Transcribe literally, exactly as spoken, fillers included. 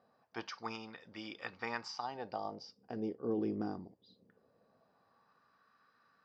between the advanced cynodonts and the early mammals.